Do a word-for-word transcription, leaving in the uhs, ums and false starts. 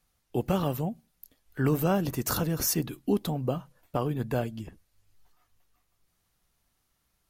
Auparavant, l'ovale était traversé de haut en bas par une dague.